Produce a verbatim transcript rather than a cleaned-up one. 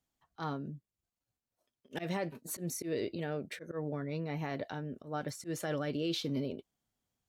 Um, I've had some sui you know, trigger warning. I had, um, a lot of suicidal ideation, and it